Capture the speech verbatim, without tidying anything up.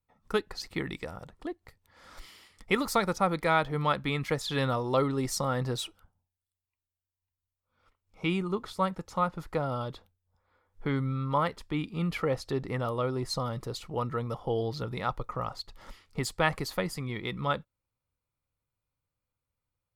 Click, security guard. Click. He looks like the type of guard who might be interested in a lowly scientist. He looks like the type of guard who might be interested in a lowly scientist wandering the halls of the upper crust. His back is facing you. It might